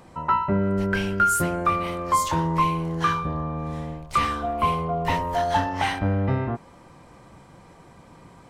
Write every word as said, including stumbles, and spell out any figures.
The baby sleeping in the straw pillow down in Bethlehem.